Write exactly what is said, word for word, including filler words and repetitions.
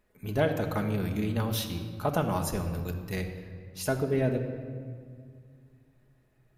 乱れた髪を結い直し、肩の汗を拭って、支度部屋で